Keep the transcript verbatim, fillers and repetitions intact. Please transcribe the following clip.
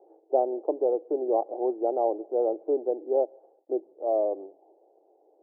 dann kommt ja das schöne Hosianna und es wäre dann schön, wenn ihr mit ähm,